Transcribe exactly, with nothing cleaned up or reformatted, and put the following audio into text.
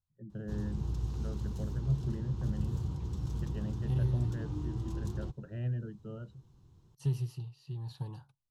entre los deportes masculinos y femeninos, que tienen que estar como que Eh, di- diferenciados por género y todo eso. sí, sí, sí, sí, me suena.